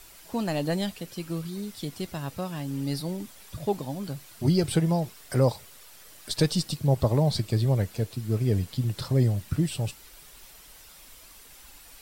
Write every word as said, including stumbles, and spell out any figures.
Du coup, on a la dernière catégorie qui était par rapport à une maison trop grande. Oui, absolument. Alors, statistiquement parlant, c'est quasiment la catégorie avec qui nous travaillons le plus. On